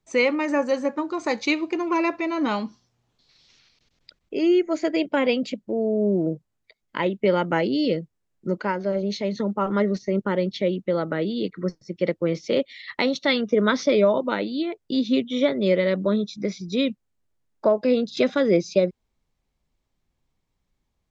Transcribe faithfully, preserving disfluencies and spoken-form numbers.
ser, mas às vezes é tão cansativo que não vale a pena, não. E você tem parente, tipo, aí pela Bahia? No caso, a gente está em São Paulo, mas você tem parente aí pela Bahia que você queira conhecer? A gente está entre Maceió, Bahia e Rio de Janeiro. Era bom a gente decidir qual que a gente ia fazer. Se é